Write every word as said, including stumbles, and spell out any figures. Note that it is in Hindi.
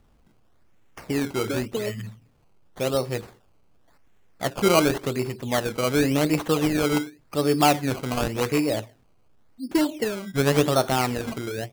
ठीक है ठीक है, चलो फिर अच्छी वाली स्टोरी थी तुम्हारे, तो अभी मेरी स्टोरी कभी बाद में सुनाएंगे, ठीक है? जैसे कि थोड़ा काम है इसलिए।